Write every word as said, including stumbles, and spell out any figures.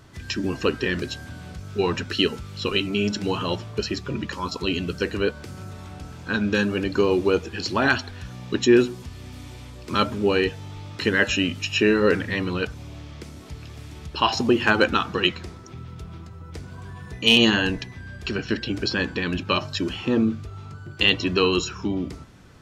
to inflict damage or to peel. So he needs more health because he's going to be constantly in the thick of it. And then we're going to go with his last, which is my boy can actually share an amulet, possibly have it not break, and give a fifteen percent damage buff to him and to those who